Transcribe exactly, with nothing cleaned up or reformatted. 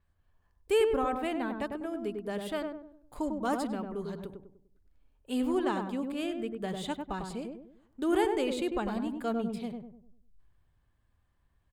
તે બ્રોડવે નાટકનું દિગ્દર્શન ખૂબ જ નબળું હતું. એવું લાગ્યું કે દિગ્દર્શક પાસે દૂરંદેશીપણાની કમી છે.